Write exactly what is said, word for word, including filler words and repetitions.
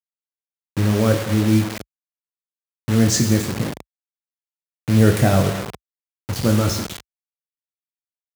You know what? You're weak. You're insignificant. And you're a coward. That's my message.